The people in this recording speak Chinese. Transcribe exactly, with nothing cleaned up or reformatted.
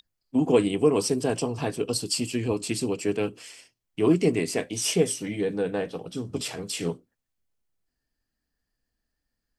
如果你问我现在的状态，就二十七岁后，其实我觉得有一点点像一切随缘的那种，就不强求。